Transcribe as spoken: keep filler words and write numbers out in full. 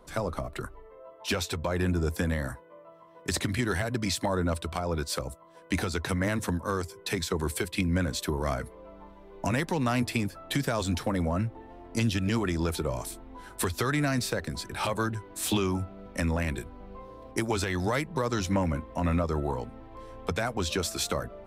helicopter, just to bite into the thin air. Its computer had to be smart enough to pilot itself because a command from Earth takes over fifteen minutes to arrive. On April nineteenth, two thousand twenty-one, Ingenuity lifted off. For thirty-nine seconds, it hovered, flew, and landed. It was a Wright brothers moment on another world, but that was just the start.